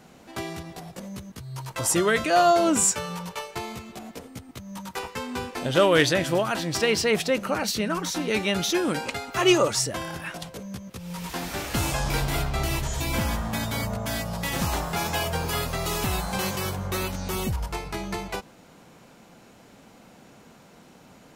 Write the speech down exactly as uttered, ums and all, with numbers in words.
We'll see where it goes. As always, thanks for watching. Stay safe, stay classy, and I'll see you again soon. Adios.